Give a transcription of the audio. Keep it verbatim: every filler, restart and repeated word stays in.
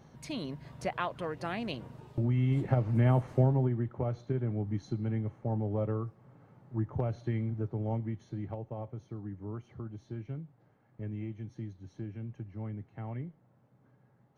to outdoor dining. We have now formally requested and will be submitting a formal letter requesting that the Long Beach City Health Officer reverse her decision and the agency's decision to join the county.